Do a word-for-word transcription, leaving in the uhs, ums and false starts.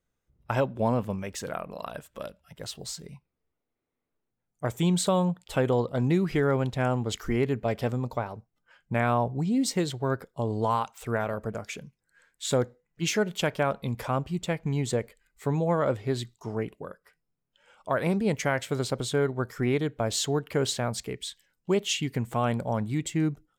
I hope one of them makes it out alive, but I guess we'll see. Our theme song, titled A New Hero in Town, was created by Kevin MacLeod. Now, we use his work a lot throughout our production, so be sure to check out Incompetech Music for more of his great work. Our ambient tracks for this episode were created by Sword Coast Soundscapes, which you can find on YouTube